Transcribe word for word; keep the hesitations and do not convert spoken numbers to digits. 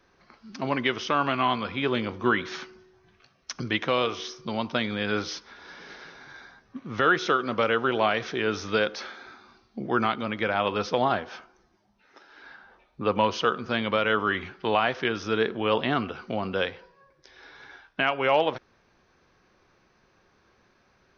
I want to give a sermon on the healing of grief, because the one thing that is very certain about every life is that we're not going to get out of this alive. The most certain thing about every life is that it will end one day. Now, we all have